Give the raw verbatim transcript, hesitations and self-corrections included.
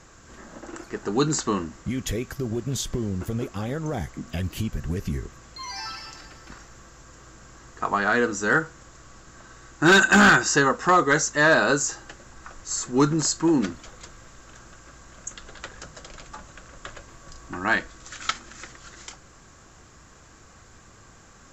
Get the wooden spoon. You take the wooden spoon from the iron rack and keep it with you. Got my items there. Save our progress as wooden spoon. Alright.